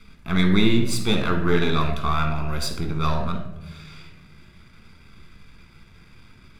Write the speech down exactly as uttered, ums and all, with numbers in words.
I mean, we spent a really long time on recipe development.